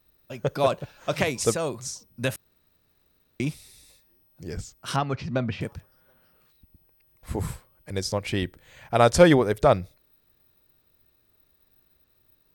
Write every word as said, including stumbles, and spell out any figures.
Like God. Okay, so, so the yes. How much is membership? Oof, and it's not cheap. And I'll tell you what they've done.